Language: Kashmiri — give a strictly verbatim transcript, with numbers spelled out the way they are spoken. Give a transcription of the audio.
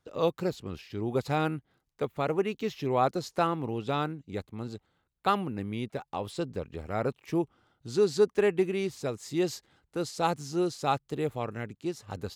تہٕ ٲخرس منٛز شروع گژھان تہٕ فروری کِس شروعاتس تام روزان یَتھ منٛز کم نمی تہٕ اوسط درجہ حرارت چھُ زٕ، زٕ، ترے ڈگری سیلسیس تہٕ ستھَ، زٕ، ستھَ، ترے فارنہیٹ کِس حدس